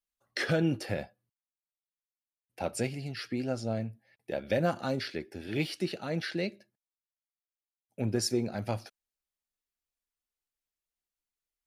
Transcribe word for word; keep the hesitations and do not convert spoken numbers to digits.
könnte tatsächlich ein Spieler sein, der, wenn er einschlägt, richtig einschlägt und deswegen einfach